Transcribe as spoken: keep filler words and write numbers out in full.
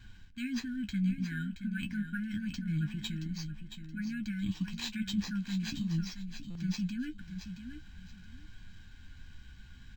There is no lieutenant now, who might go quite a little bit if he chose, or no doubt he could stretch himself on his ease. Does he do it? Does he do it?